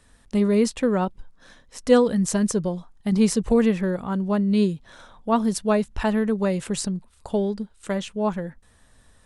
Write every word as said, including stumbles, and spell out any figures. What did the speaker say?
They raised her up, still insensible, and he supported her on one knee, while his wife pattered away for some cold, fresh water.